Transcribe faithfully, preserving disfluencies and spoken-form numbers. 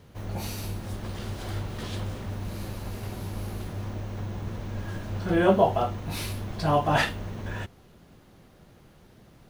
คือต้องบอกแบบจะเอาไป